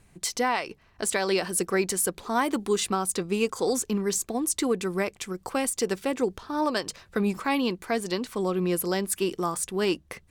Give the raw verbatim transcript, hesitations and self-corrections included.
Today, Australia has agreed to supply the Bushmaster vehicles in response to a direct request to the federal parliament from Ukrainian President Volodymyr Zelensky last week.